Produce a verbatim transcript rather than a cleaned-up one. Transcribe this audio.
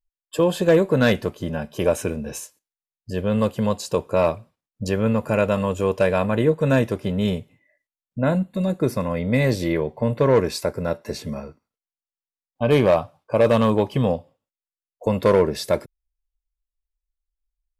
調子が良くない時な気がするんです。自分の気持ちとか、自分の体の状態があまり良くない時に、なんとなくそのイメージをコントロールしたくなってしまう。あるいは体の動きもコントロールしたく